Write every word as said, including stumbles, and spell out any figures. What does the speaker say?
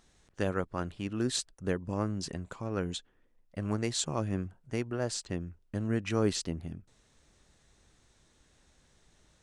Thereupon he loosed their bonds and collars, and when they saw him, they blessed him and rejoiced in him.